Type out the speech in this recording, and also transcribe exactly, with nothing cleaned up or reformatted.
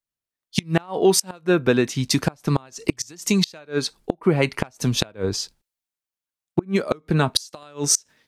You now also have the ability to customize existing shadows or create custom shadows. When you open up styles,